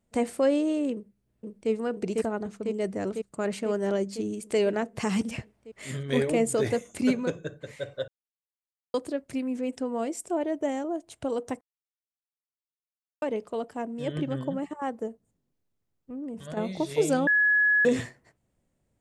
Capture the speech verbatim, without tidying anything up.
Até foi. Teve uma briga lá na família dela, ficaram chamando ela de estelionatária, porque Meu essa outra Deus. prima. Outra prima inventou uma história dela. Tipo, ela tá e colocar a minha prima como Uhum. errada. Hum, isso tá uma Mas, confusão. gente.